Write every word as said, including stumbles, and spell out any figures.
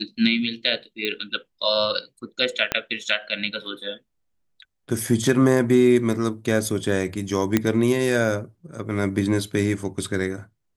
नहीं मिलता है तो फिर मतलब अ, खुद का स्टार्टअप फिर स्टार्ट करने का सोचा है। तो फ्यूचर में भी मतलब क्या सोचा है कि जॉब ही करनी है या अपना बिजनेस पे ही फोकस करेगा?